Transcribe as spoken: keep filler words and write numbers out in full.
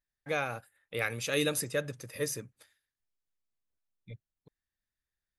حاجه يعني مش اي لمسه يد بتتحسب.